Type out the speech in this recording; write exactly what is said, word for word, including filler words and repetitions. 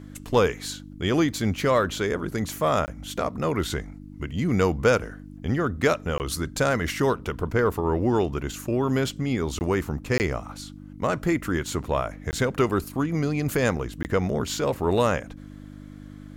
place. The elites in charge say everything's fine, stop noticing. But you know better, and your gut knows that time is short to prepare for a world that is four missed meals away from chaos. My Patriot Supply has helped over three million families become more self-reliant.